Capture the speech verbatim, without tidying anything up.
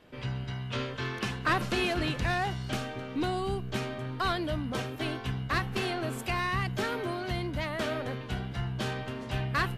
I feel the earth move under my feet. I feel the sky tumbling down. I